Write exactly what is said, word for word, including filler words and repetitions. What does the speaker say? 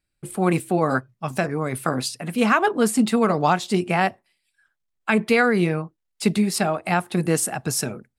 forty-four on February first. And if you haven't listened to it or watched it yet, I dare you to do so after this episode.